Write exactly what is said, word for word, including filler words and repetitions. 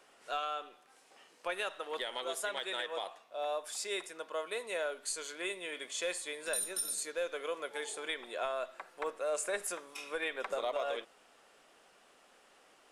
А, понятно, вот я могу на самом деле на вот, а, все эти направления, к сожалению или к счастью, я не знаю, мне съедают огромное количество времени. А вот остается время там на...